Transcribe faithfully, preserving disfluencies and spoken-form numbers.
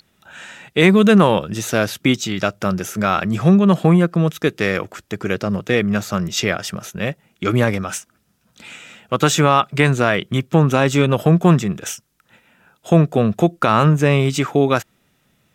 英語での実際はスピーチだったんですが、日本語の翻訳もつけて送ってくれたので、皆さんにシェアしますね。読み上げます。私は現在日本在住の香港人です。香港国家安全維持法が